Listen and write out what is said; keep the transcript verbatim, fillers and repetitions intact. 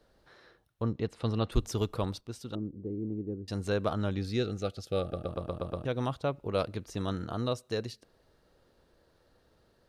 und jetzt von so einer Tour zurückkommst, bist du dann derjenige, der sich dann selber analysiert und sagt, das war, was ich ja gemacht habe? Oder gibt es jemanden anders, der dich